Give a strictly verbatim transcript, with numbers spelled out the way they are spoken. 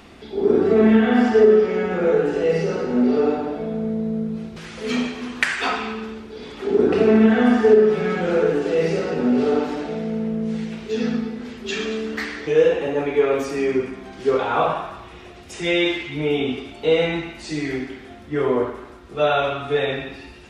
Good, and then we go into, go out. Take me into your loving